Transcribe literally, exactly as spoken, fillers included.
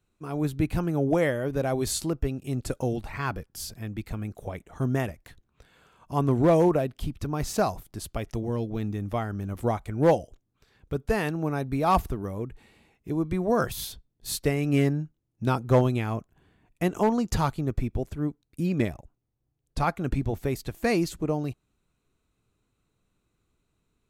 I was becoming aware that I was slipping into old habits and becoming quite hermetic. On the road, I'd keep to myself, despite the whirlwind environment of rock and roll. But then, when I'd be off the road, it would be worse, staying in, not going out, and only talking to people through email. Talking to people face to face would only